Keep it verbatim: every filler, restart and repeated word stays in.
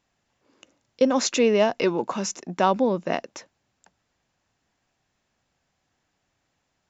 In Australia it would cost double that